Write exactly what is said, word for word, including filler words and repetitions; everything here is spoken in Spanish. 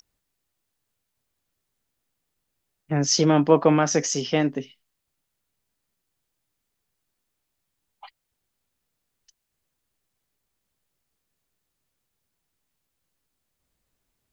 Encima un poco más exigente.